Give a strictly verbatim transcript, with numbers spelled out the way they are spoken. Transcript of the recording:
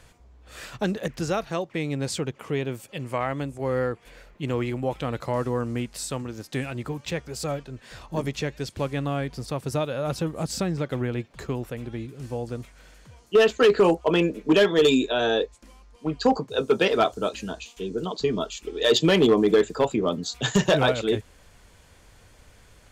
And uh, does that help being in this sort of creative environment where, you know, you can walk down a corridor and meet somebody that's doing, and you go check this out, and oh, have you checked this plugin out and stuff? Is that that's a, that sounds like a really cool thing to be involved in? Yeah, it's pretty cool. I mean, we don't really uh, we talk a, a bit about production actually, but not too much. It's mainly when we go for coffee runs, actually. Right, okay.